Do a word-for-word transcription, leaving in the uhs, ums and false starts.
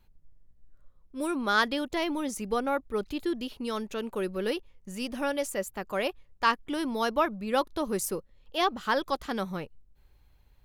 মোৰ মা দেউতাই মোৰ জীৱনৰ প্ৰতিটো দিশ নিয়ন্ত্ৰণ কৰিবলৈ যি ধৰণে চেষ্টা কৰে তাক লৈ মই বৰ বিৰক্ত হৈছোঁ। এয়া ভাল কথা নহয়।